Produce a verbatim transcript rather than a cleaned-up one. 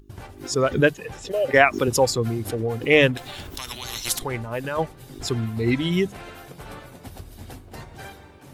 So that, that's a small gap, but it's also a meaningful one. And by the way, he's twenty-nine now, so maybe